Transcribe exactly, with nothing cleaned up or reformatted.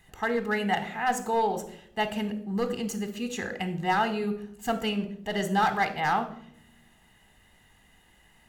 part of your brain that has goals, that can look into the future and value something that is not right now,